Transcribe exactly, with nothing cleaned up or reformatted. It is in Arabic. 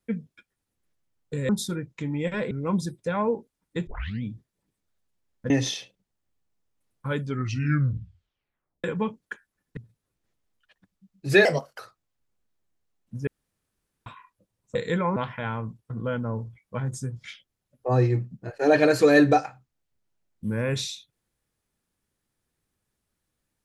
العنصر الكيميائي الرمز بتاعه اتش. ماشي. هيدروجين. زئبق. زئبق. ايه العنصر؟ صح يا عم، الله ينور. واحد صفر. طيب اسالك انا سؤال بقى. ماشي.